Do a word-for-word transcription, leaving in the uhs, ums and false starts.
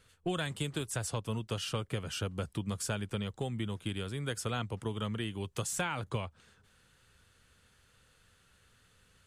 Óránként ötszázhatvan utassal kevesebbet tudnak szállítani a kombinok, írja az Index. A lámpaprogram régóta szálka.